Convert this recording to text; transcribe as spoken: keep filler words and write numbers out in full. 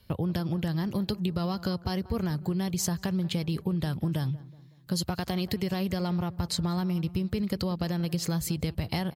perundang-undangan untuk dibawa ke paripurna guna disahkan menjadi undang-undang. Kesepakatan itu diraih dalam rapat semalam yang dipimpin Ketua Badan Legislasi D P R